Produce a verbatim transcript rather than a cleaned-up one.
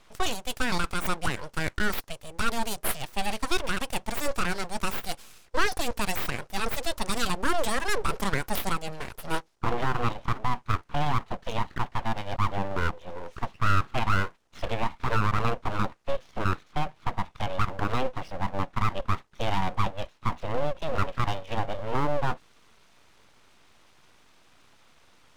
politica alla Casa Bianca, ospiti Dario Rizzi e Federico Verbari, che presenteranno due testi molto interessanti. Innanzitutto Daniele, buongiorno e ben trovato su Radio Immagine. Buongiorno Elisabetta, a te e a tutti gli ascoltatori di Radio Immagine. Questa sera ci divertiremo veramente moltissimo a Stezza, perché l'argomento ci permetterà di partire dagli Stati Uniti, ma di fare il giro del mondo